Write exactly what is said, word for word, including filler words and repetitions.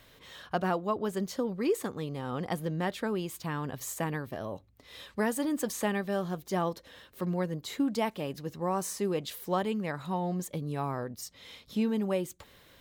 about what was until recently known as the Metro East town of Centerville. Residents of Centerville have dealt for more than two decades with raw sewage flooding their homes and yards. Human waste